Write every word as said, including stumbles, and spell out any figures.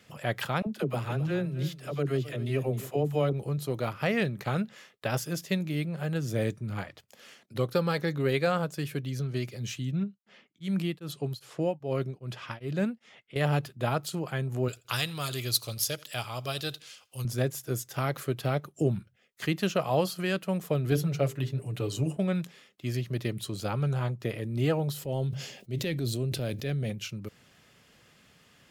Erkrankte behandeln, nicht aber durch Ernährung vorbeugen und sogar heilen kann, das ist hingegen eine Seltenheit. Doktor Michael Greger hat sich für diesen Weg entschieden. Ihm geht es ums Vorbeugen und Heilen. Er hat dazu ein wohl einmaliges Konzept erarbeitet und setzt es Tag für Tag um. Kritische Auswertung von wissenschaftlichen Untersuchungen, die sich mit dem Zusammenhang der Ernährungsform mit der Gesundheit der Menschen befassen.